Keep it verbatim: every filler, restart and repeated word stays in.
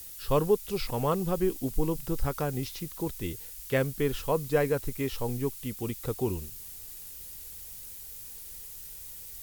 সর্বত্র সমানভাবে উপলব্ধ থাকা নিশ্চিত করতে ক্যাম্পের সব জায়গা থেকে সংযোগটি পরীক্ষা করুন।